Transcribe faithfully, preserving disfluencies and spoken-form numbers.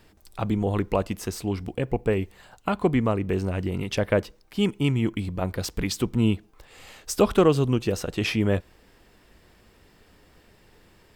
aby mohli platiť cez službu Apple Pay, ako by mali beznádejne čakať, kým im ju ich banka sprístupní. Z tohto rozhodnutia sa tešíme.